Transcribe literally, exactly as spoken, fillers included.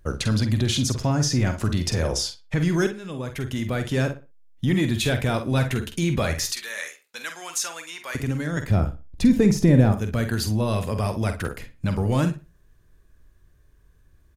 Our terms and conditions apply. See app for details. Have you ridden an electric e-bike yet? You need to check out Lectric E-Bikes today, the number one selling e-bike in America. Two things stand out that bikers love about Lectric. Number one,